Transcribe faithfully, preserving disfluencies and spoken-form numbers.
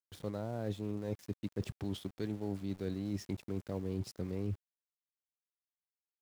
personagem, né? Que você fica, tipo, super envolvido ali, sentimentalmente também.